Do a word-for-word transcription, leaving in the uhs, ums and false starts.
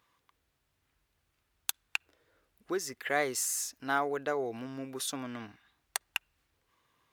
Wodzi Christ na woda wɔ mo mu bosom no mu.